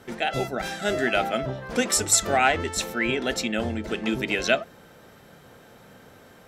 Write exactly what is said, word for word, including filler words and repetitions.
We've got over a hundred of them. Click subscribe, it's free, it lets you know when we put new videos up.